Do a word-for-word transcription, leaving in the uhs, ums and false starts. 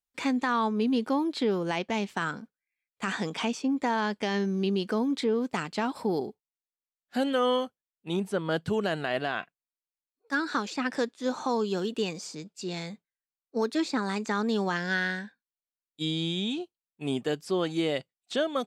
看到米米公主来拜访，她很开心地跟米米公主打招呼。Hello， 你怎么突然来啦？刚好下课之后有一点时间，我就想来找你玩啊。咦，你的作业这么